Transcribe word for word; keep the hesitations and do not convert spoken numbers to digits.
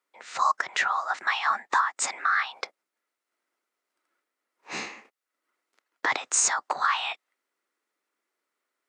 in full control of my own thoughts and mind. But it's so quiet.